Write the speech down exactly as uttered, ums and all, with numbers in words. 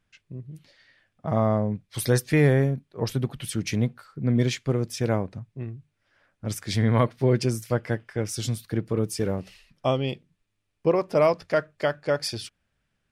Mm-hmm. А, последствие, още докато си ученик, намираш първата си работа. Mm-hmm. Разкажи ми малко повече за това как всъщност откри първата си работа. Ами, първата работа как, как, как се случи?